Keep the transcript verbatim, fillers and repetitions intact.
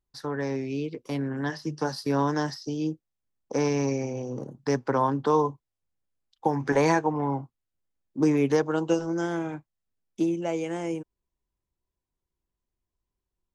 sobrevivir en una situación así eh, de pronto compleja, como vivir de pronto en una isla llena de